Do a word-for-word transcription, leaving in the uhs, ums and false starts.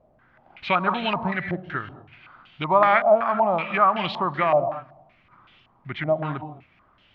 So I never want to paint a picture that, well, I, I, I want to, yeah, I want to serve God, but you're not willing to